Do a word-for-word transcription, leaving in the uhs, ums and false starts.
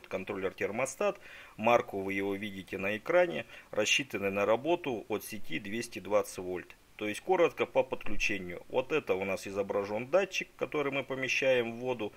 Контроллер термостат, марку вы его видите на экране, рассчитанный на работу от сети двести двадцать вольт. То есть коротко по подключению. Вот это у нас изображен датчик, который мы помещаем в воду.